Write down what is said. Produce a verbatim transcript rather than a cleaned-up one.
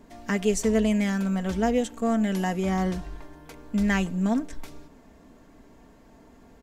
Aquí estoy delineándome los labios con el labial Night Month.